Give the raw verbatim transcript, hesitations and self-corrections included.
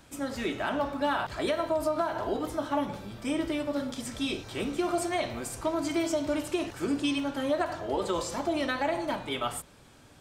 のじゅうい、ダンロップがタイヤの構造が動物の腹に似ているということに気づき、研究を重ね息子の自転車に取り付け空気入りのタイヤが登場したという流れになっています。